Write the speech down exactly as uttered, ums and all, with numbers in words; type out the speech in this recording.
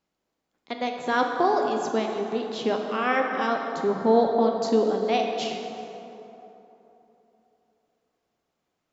An example is when you reach your arm out to hold onto a ledge.